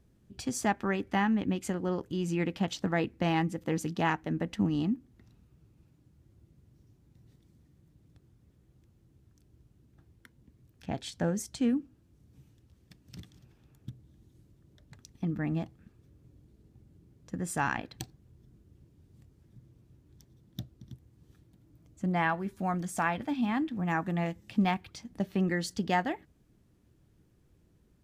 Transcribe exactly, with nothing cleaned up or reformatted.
to separate them. It makes it a little easier to catch the right bands if there's a gap in between. Catch those two and bring it to the side. So now we form the side of the hand. We're now going to connect the fingers together.